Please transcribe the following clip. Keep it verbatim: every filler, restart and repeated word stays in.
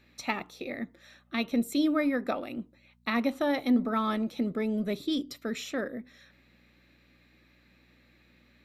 tack here. I can see where you're going. Agatha and Bronn can bring the heat for sure.